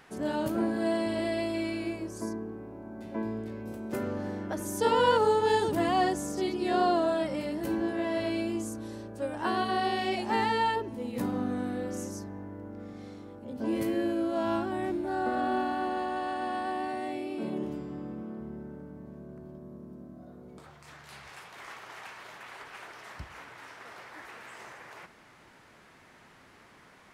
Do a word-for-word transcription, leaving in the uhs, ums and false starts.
The waves, my soul will rest in your embrace, for I am yours, and you are mine.